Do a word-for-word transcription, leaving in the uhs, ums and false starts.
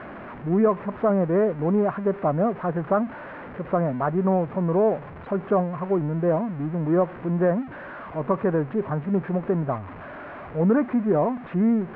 무역 협상에 대해 논의하겠다며 사실상 협상의 마지노선으로 설정하고 있는데요. 미중 무역 분쟁 어떻게 될지 관심이 주목됩니다. 오늘의 퀴즈요. 지